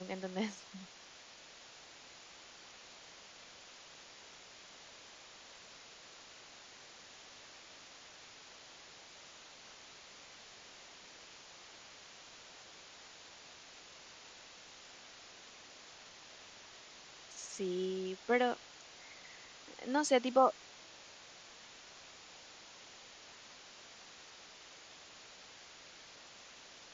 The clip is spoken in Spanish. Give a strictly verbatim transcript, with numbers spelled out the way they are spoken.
¿entendés? Sí, pero no sé, tipo,